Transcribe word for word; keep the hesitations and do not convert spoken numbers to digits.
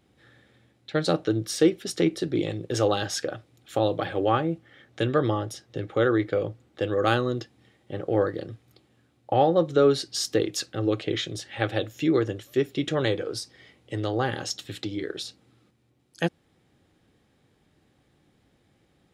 Turns out the safest state to be in is Alaska, followed by Hawaii, then Vermont, then Puerto Rico, then Rhode Island, and Oregon. All of those states and locations have had fewer than fifty tornadoes in the last fifty years.